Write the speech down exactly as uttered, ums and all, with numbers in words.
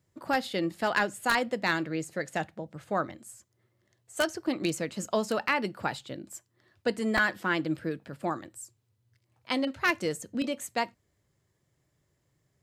question fell outside the boundaries for acceptable performance. Subsequent research has also added questions, but did not find improved performance. And in practice, we'd expect